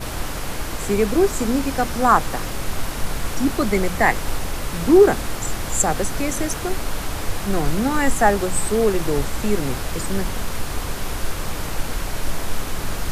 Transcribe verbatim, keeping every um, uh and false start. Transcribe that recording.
Cerebro significa plata, tipo de metal. Dura, ¿sabes qué es esto? No, no es algo sólido o firme, es una